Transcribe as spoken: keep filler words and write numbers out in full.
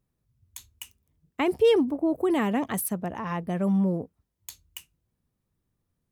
An fi yin bukunkuna ran Asabar a garinmu.